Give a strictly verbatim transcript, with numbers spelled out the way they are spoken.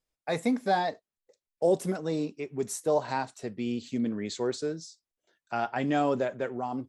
I think that ultimately it would still have to be human resources. Uh, I know that that Ram